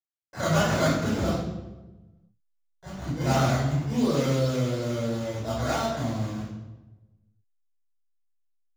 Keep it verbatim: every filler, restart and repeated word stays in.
Nah itu, eee, tabrak, eee